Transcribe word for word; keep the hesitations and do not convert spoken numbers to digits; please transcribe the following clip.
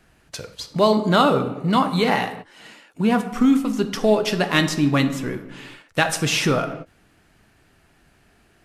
tips? Well, no, not yet. We have proof of the torture that Anthony went through. That's for sure.